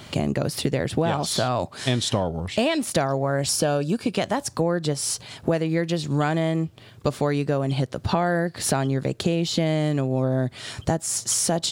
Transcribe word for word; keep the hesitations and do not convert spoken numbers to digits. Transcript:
again goes through there as well. Yes. So and Star Wars and Star Wars. So you could get that's gorgeous. Whether you're just running before you go and hit the parks on your vacation, or that's such